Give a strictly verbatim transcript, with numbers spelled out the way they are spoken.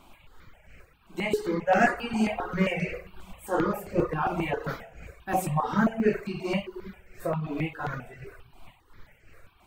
देश उद्धार के लिए अपने सर्वस्व को त्याग दिया था। ऐसे महान व्यक्ति थे स्वामी विवेकानंद जी।